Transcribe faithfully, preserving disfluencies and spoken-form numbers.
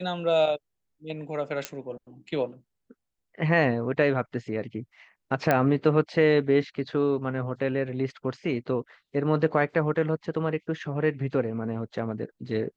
আমরা মেন ঘোরাফেরা শুরু করলাম, কি বলো? হ্যাঁ, ওটাই ভাবতেছি আর কি। আচ্ছা, আমি তো হচ্ছে বেশ কিছু মানে হোটেলের লিস্ট করছি তো। এর মধ্যে কয়েকটা হোটেল হচ্ছে তোমার একটু শহরের ভিতরে, মানে হচ্ছে আমাদের যে